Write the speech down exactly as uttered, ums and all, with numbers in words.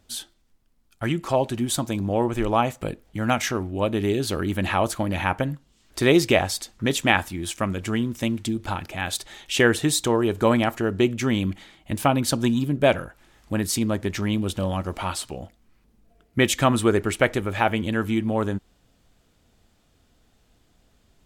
Are you called to do something more with your life, but you're not sure what it is or even how it's going to happen? Today's guest, Mitch Matthews from the Dream, Think, Do podcast, shares his story of going after a big dream and finding something even better when it seemed like the dream was no longer possible. Mitch comes with a perspective of having interviewed more than